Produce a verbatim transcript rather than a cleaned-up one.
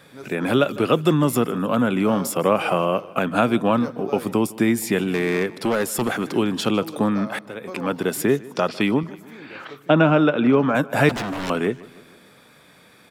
يعني هلأ بغض النظر إنه أنا اليوم صراحة I'm having one of those days يلي بتوعي الصبح بتقول إن شاء الله تكون احترقت المدرسة، بتعرفيون؟ أنا هلأ اليوم هيدا نهاري